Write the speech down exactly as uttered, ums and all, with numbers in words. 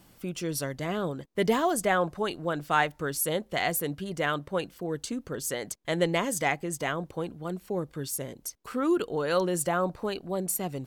Futures are down. The Dow is down zero point one five percent, the S and P down zero point four two percent, and the Nasdaq is down zero point one four percent. Crude oil is down zero point one seven